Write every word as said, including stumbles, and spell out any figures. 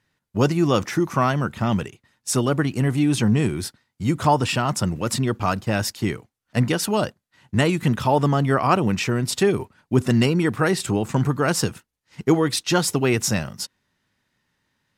Whether you love true crime or comedy, celebrity interviews or news, you call the shots on what's in your podcast queue. And guess what? Now you can call them on your auto insurance too with the Name Your Price tool from Progressive. It works just the way it sounds.